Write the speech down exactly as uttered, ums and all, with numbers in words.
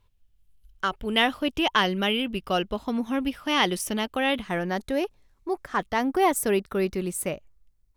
আপোনাৰ সৈতে আলমাৰীৰ বিকল্পসমূহৰ বিষয়ে আলোচনা কৰাৰ ধাৰণাটোৱে মোক খাটাংকৈ আচৰিত কৰি তুলিছে।